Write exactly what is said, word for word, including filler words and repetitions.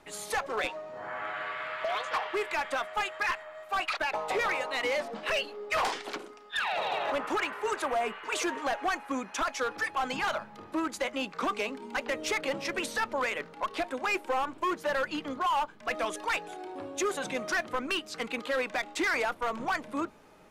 Separate! We've got to fight back! Fight bacteria, that is! Hey, yo! When putting foods away, we shouldn't let one food touch or drip on the other. Foods that need cooking, like the chicken, should be separated or kept away from foods that are eaten raw, like those grapes. Juices can drip from meats and can carry bacteria from one food